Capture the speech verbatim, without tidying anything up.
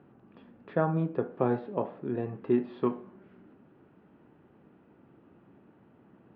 Tell me the price of Lentil Soup.